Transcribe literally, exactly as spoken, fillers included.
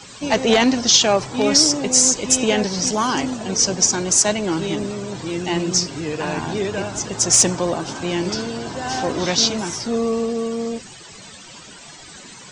At the end of the show, of course, it's it's the end of his life, and so the sun is setting on him, and uh, it's, it's a symbol of the end for Urashima.